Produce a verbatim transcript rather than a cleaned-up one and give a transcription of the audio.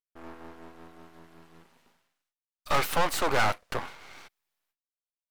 Alfonso Gatto.